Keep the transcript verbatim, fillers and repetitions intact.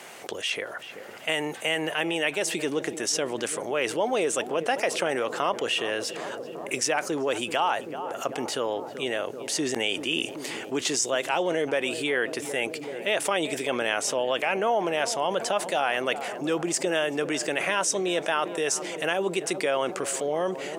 accomplish here? And, and I mean, I guess we could look at this several different ways. One way is like what that guy's trying to accomplish is exactly what he got up until, you know, Susan A D, which is like, I want everybody here to think, yeah, fine, you can think I'm an asshole. Like, I know I'm an asshole. I'm a tough guy. And like, nobody's going to, nobody's going to hassle me about this. And I will get to go and perform